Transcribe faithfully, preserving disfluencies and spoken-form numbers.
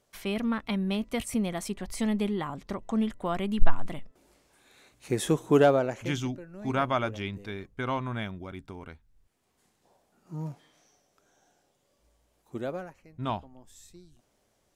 Ferma è mettersi nella situazione dell'altro con il cuore di padre. Gesù curava la gente, Gesù curava la gente, però non è un guaritore. No. No,